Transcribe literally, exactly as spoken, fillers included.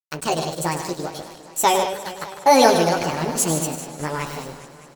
and television is designed to keep you watching. So early on during the lockdown, I remember saying to my wife, um,